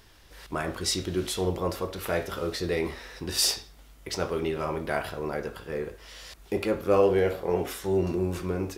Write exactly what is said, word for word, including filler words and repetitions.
Maar in principe doet zonnebrandfactor vijftig ook zijn ding. Dus ik snap ook niet waarom ik daar geld aan uit heb gegeven. Ik heb wel weer gewoon full movement